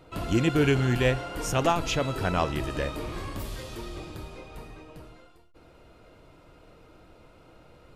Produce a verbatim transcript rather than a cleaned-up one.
Yeni bölümüyle Salı akşamı Kanal yedide.